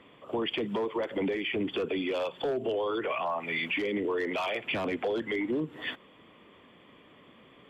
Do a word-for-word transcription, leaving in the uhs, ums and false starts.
Of course, take both recommendations to the uh, full board on the January ninth county board meeting.